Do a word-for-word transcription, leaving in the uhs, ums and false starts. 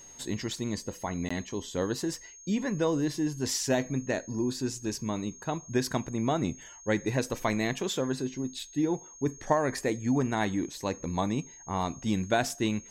interesting is the financial services, even though this is the segment that loses this money, com- this company money, right? It has the financial services which deal with products that you and I use, like the money, um, the investing,